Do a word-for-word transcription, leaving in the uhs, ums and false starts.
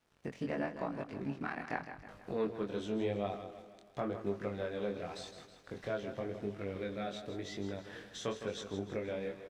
deset hiljada konvertibilnih maraka. On podrazumijeva pametno upravljanje L E D rasvetom. Kad kažem pametno upravljanje L E D rasvetom, mislim na softversko upravljanje